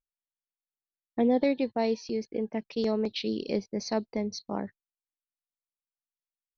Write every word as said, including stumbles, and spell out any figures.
Another device used in tachymetry is the subtense bar.